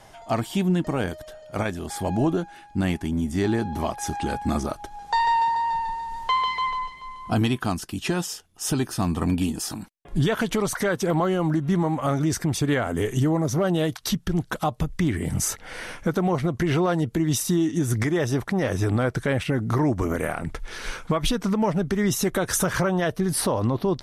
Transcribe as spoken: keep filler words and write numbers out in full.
Архивный проект «Радио Свобода» на этой неделе двадцать лет назад. «Американский час» с Александром Гиннисом. Я хочу рассказать о моем любимом английском сериале. Его название «Keeping Up Appearance». Это можно при желании перевести из грязи в князи, но это, конечно, грубый вариант. Вообще-то это можно перевести как «сохранять лицо», но тут